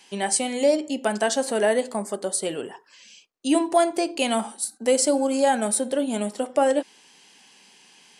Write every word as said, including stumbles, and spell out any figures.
iluminación L E D y pantallas solares con fotocélulas. Y un puente que nos dé seguridad a nosotros y a nuestros padres